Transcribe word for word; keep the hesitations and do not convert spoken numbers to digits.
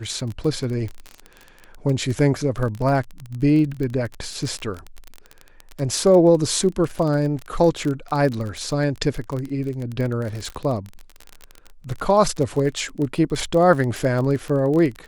simplicity when she thinks of her black bead-bedecked sister. And so will the superfine, cultured idler scientifically eating a dinner at his club, the cost of which would keep a starving family for a week.